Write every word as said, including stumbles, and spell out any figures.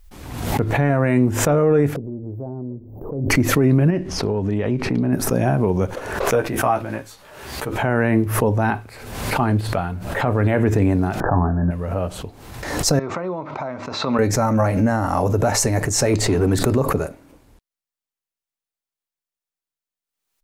Preparing thoroughly for the exam, twenty-three minutes, or the eighty minutes they have, or the thirty-five minutes. Preparing for that time span, covering everything in that time in a rehearsal. So for anyone preparing for the summer exam right now, the best thing I could say to them is good luck with it.